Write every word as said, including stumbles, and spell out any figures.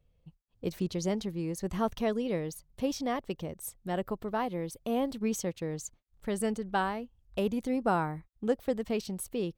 It features interviews with healthcare leaders, patient advocates, medical providers, and researchers. Presented by eighty-three bar. Look for the patient speak